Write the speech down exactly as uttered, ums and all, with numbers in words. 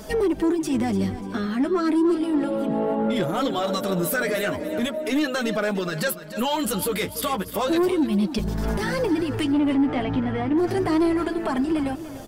ഞാൻ മനഃപൂർവ്വം ചെയ്തല്ല, ആള് മാറിയെന്നല്ലേ ഉള്ളൂ. ഈ ആള് മാറുന്ന അത്ര നിസ്സാര കാര്യമാണോ? ഇനി എന്താ നീ പറയാൻ പോകുന്നത്? Just nonsense. Okay, stop it. ഒരു മിനിറ്റ്. താൻ എന്തിനാ ഇപ്പൊ ഇങ്ങനെ കിടന്ന് തിളയ്ക്കുന്നത്? അതിന് മാത്രം താൻ അയാളോടൊന്നും പറഞ്ഞില്ലല്ലോ.